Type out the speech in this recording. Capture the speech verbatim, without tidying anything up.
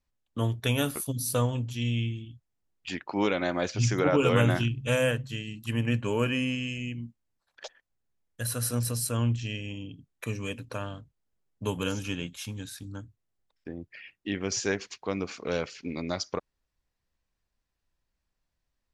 Não tem a função de, De cura, né? Mais pra de cura, segurador, mas né? de, é, de diminuir dor e essa sensação de que o joelho tá dobrando direitinho, assim, né? Sim. E você, quando, é, nas